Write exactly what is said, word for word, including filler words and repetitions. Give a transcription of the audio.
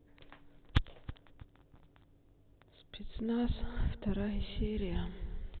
спецназ вторая серия